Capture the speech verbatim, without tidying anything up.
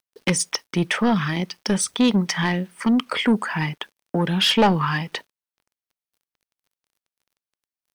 ist die Torheit das Gegenteil von Klugheit oder Schlauheit.